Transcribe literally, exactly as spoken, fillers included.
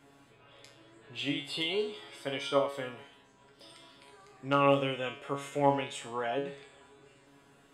G T finished off in none other than Performance Red.